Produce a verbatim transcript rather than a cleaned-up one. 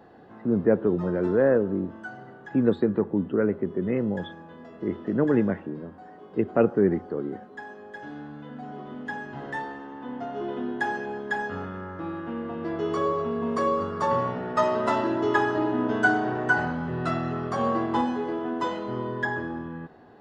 sin un teatro como el Alberdi, sin los centros culturales que tenemos, este, no me lo imagino, es parte de la historia.